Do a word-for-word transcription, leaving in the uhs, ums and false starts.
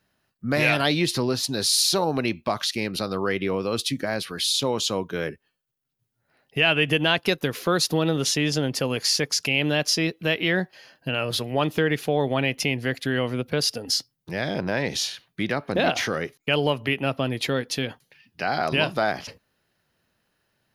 Man, yeah. I used to listen to so many Bucks games on the radio. Those two guys were so, so good. Yeah, they did not get their first win of the season until the sixth game that se- that year, and it was a one thirty-four one eighteen victory over the Pistons. Yeah, nice. Beat up on yeah. Detroit. Gotta love beating up on Detroit, too. I yeah. love that.